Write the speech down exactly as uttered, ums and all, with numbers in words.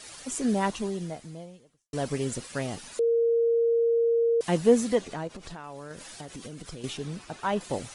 also naturally met many of the celebrities of France. I visited the Eiffel Tower at the invitation of Eiffel.